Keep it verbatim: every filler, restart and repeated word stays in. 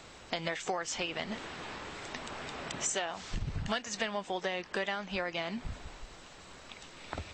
and there's Forest Haven. So, once it's been one full day, go down here again.